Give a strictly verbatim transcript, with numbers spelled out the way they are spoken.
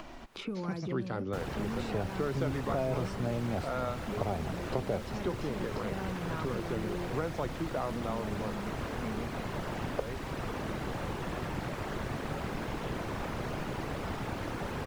That's three times nine. two hundred seventy bucks. Uh, still can't get rent. two hundred seventy. Rent's like two thousand dollars a month.